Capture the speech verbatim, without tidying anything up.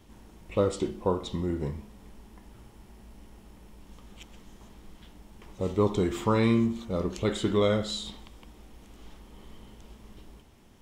plastic parts moving. I built a frame out of plexiglass.